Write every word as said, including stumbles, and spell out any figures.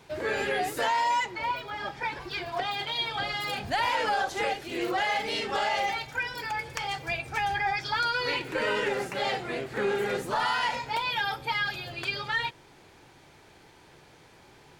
Critters say they will trick you anyway. They will trick you anyway. Recruiters live recruiters lie. Recruiters live recruiters lie.